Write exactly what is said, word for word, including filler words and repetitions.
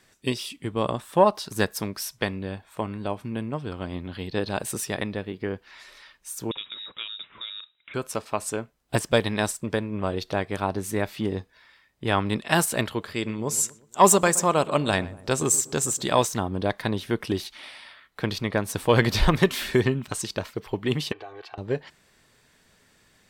ich über Fortsetzungsbände von laufenden Novelreihen rede. Da ist es ja in der Regel so, dass ich kürzer fasse als bei den ersten Bänden, weil ich da gerade sehr viel ja um den Ersteindruck reden muss. Außer bei Sword Art Online. Das ist, das ist die Ausnahme. Da kann ich wirklich, könnte ich eine ganze Folge damit füllen, was ich da für Problemchen damit habe.